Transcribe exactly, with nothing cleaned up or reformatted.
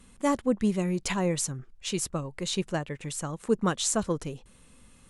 That would be very tiresome, she spoke as she flattered herself with much subtlety.